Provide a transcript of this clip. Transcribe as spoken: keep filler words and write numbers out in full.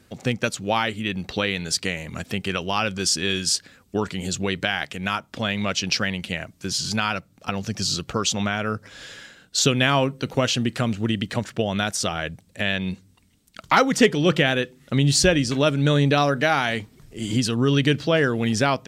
I think that's why he didn't play in this game. I think it, a lot of this is working his way back and not playing much in training camp. This is not a, I don't think this is a personal matter. So now the question becomes, would he be comfortable on that side? And I would take a look at it. I mean, you said he's an eleven million dollars guy. He's a really good player when he's out